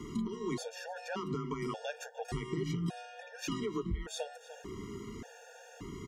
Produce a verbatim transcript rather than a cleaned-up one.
Always a short job done by an electrical technician. You're trying to repair something.